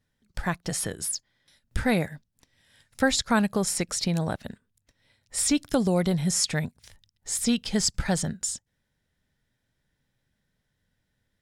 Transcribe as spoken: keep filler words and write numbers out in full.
Practices. Prayer. First Chronicles sixteen eleven. Seek the Lord in his strength. Seek his presence.